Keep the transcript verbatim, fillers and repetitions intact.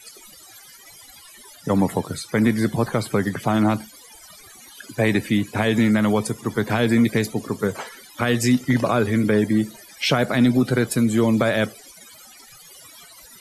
Jomo-Fokus. Wenn dir diese Podcast-Folge gefallen hat, pay the fee, teile sie in deiner WhatsApp-Gruppe, teile sie in die Facebook-Gruppe, teile sie überall hin, Baby. Schreib eine gute Rezension bei App.